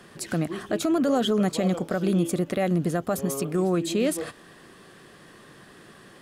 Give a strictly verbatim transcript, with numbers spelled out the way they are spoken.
о чем и доложил начальник управления территориальной безопасности ГО ИЧС